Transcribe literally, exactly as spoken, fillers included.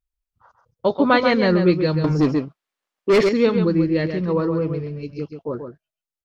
Okumanya Nalubega muzibu yeesibye mu buliri ate nga waliwo emirimu egy'okkola.